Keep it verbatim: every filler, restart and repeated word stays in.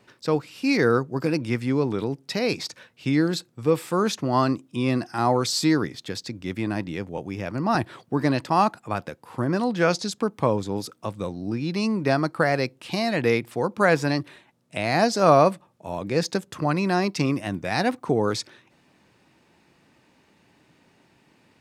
So here, we're going to give you a little taste. Here's the first one in our series, just to give you an idea of what we have in mind. We're going to talk about the criminal justice proposals of the leading Democratic candidate for president as of August of twenty nineteen, and that, of course,